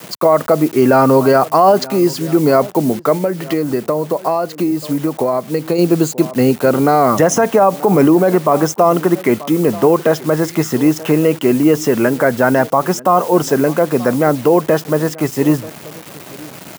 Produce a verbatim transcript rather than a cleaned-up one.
Scott का भी ऐलान हो गया। आज की इस वीडियो में आपको मुकम्मल डिटेल देता हूं, तो आज की इस वीडियो को आपने कहीं पे भी स्किप नहीं करना। जैसा कि आपको मालूम है कि पाकिस्तान क्रिकेट टीम ने दो टेस्ट मैचेस की सीरीज खेलने के लिए श्रीलंका जाना है। पाकिस्तान और श्रीलंका के दरमियान दो टेस्ट मैचेस की सीरीज